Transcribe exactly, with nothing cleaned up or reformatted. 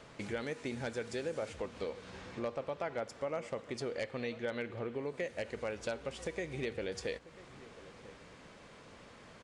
এই গ্রামে তিন হাজার জেলে বাস করত। লতাপাতা গাছপালা সবকিছু এখন এই গ্রামের ঘরগুলোকে একেবারে চারপাশ থেকে ঘিরে ফেলেছে।